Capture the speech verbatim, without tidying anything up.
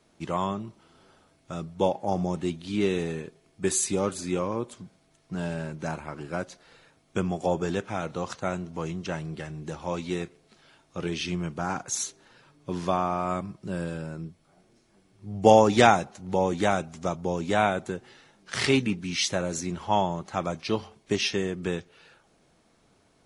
ایران با آمادگی بسیار زیاد در حقیقت به مقابله پرداختند با این جنگنده های رژیم بعث و باید باید و باید خیلی بیشتر از اینها توجه بشه به